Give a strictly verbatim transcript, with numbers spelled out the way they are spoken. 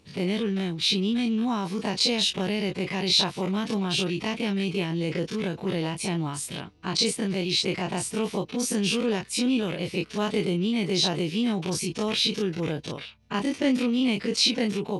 Venerul meu și nimeni nu a avut aceeași părere pe care și-a format-o majoritatea media în legătură cu relația noastră. Acest înveliș de catastrofă pus în jurul acțiunilor efectuate de mine deja devine obositor și tulburător. Atât pentru mine cât și pentru copii.